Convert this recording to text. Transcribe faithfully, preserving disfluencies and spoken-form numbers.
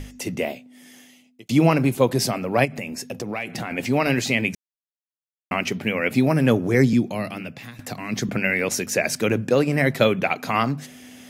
today. If you want to be focused on the right things at the right time, if you want to understand exactly entrepreneur, if you want to know where you are on the path to entrepreneurial success, go to billionaire code dot com.